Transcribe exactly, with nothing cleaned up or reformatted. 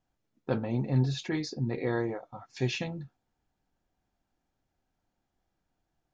The main industries in the area are fishing.